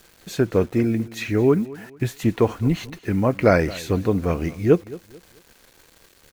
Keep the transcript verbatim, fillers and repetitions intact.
Die der Deletion ist jedoch nicht immer gleich, sondern variiert